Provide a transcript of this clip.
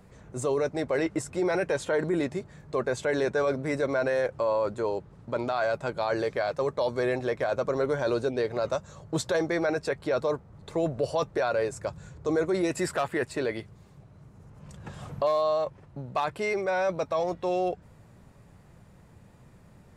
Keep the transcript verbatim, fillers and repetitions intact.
ज़रूरत नहीं पड़ी। इसकी मैंने टेस्ट राइड भी ली थी, तो टेस्ट राइड लेते वक्त भी जब मैंने जो बंदा आया था कार लेके आया था वो टॉप वेरिएंट लेके आया था, पर मेरे को हैलोजन देखना था, उस टाइम पे ही मैंने चेक किया था और थ्रो बहुत प्यारा है इसका, तो मेरे को ये चीज़ काफ़ी अच्छी लगी। आ, बाकी मैं बताऊं तो